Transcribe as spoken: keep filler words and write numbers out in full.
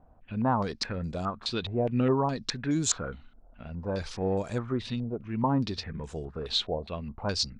And now it turned out that he had no right to do so, and therefore everything that reminded him of all this was unpleasant.